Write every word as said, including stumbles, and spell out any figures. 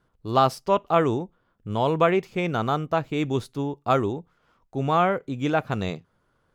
লাষ্টত আৰু নলবাৰীত সেই নানানটা সেই বস্তু আৰু কুমাৰ ইগিলাখানে